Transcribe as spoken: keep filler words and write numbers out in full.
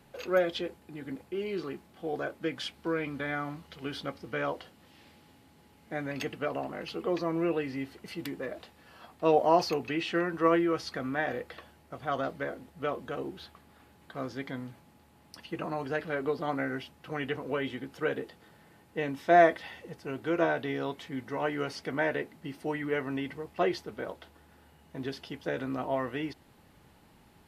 ratchet, and you can easily pull that big spring down to loosen up the belt and then get the belt on there. So it goes on real easy if, if you do that. Oh, also be sure and draw you a schematic of how that belt goes, because it can, if you don't know exactly how it goes on there, there's twenty different ways you could thread it. In fact, it's a good idea to draw you a schematic before you ever need to replace the belt, and just keep that in the R V.